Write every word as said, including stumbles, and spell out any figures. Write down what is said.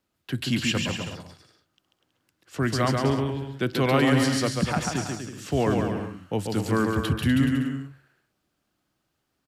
to keep Shabbat. For example, the Torah uses a passive form of the verb to do